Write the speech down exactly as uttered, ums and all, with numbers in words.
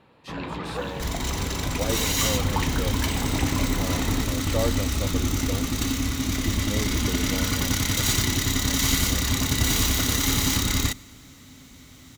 She's just saying, why are you going to tell an extra uh, charge on somebody who don't know that they were going on?